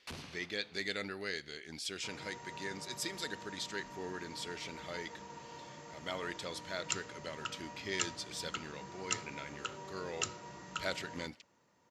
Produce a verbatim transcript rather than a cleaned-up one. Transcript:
they get they get underway. The insertion hike begins. It seems like a pretty straightforward insertion hike. Uh, Mallory tells Patrick about her two kids, a seven-year-old boy and a nine-year-old girl. Patrick meant